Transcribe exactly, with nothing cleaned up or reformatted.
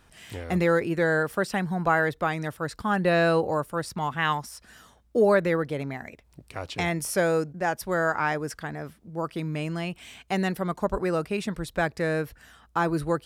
Yeah. And they were either first-time home buyers buying their first condo or first small house, or they were getting married. Gotcha. And so that's where I was kind of working mainly. And then from a corporate relocation perspective, I was working